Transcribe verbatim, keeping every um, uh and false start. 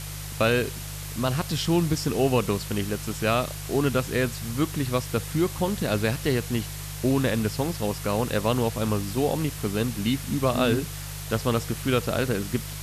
Weil man hatte schon ein bisschen Overdose, finde ich, letztes Jahr, ohne dass er jetzt wirklich was dafür konnte. Also er hat ja jetzt nicht ohne Ende Songs rausgehauen, er war nur auf einmal so omnipräsent, lief überall, mhm. dass man das Gefühl hatte, Alter, es gibt